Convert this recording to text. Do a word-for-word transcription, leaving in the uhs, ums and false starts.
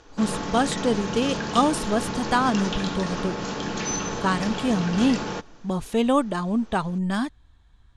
હું સ્પષ્ટ રીતે અસ્વસ્થતા અનુભવતો હતો કારણ કે અમને બફેલો ડાઉનટાઉનના